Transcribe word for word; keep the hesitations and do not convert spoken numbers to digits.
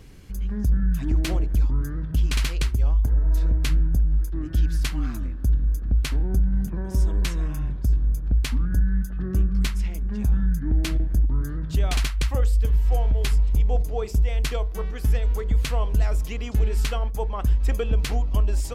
How you want it, y'all? Keep hating, y'all. They keep smiling, but sometimes they pretend, y'all. Yeah, first and foremost, Igbo boy stand up, represent where you from. Last giddy with a stomp of my Timberland boot on the